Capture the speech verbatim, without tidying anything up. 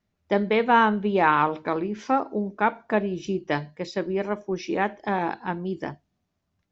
També va enviar al califa un cap kharigita que s'havia refugiat a Amida.